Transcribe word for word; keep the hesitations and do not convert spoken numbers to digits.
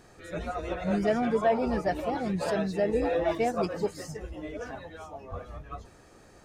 Nous allons déballer nos affaires et nous sommes allés faire des courses.